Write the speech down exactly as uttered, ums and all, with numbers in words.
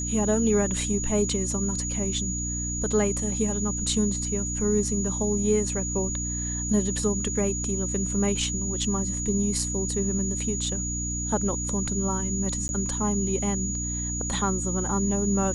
He had only read a few pages on that occasion, but later he had an opportunity of perusing the whole year's record, and had absorbed a great deal of information which might have been useful to him in the future, had not Thornton Lyne met his untimely end at the hands of an unknown murderer.